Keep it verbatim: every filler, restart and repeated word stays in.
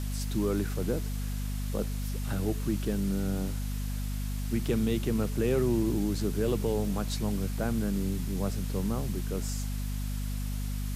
it's too early for that. But I hope we can uh, we can make him a player who, who is available much longer time than he, he was until now, because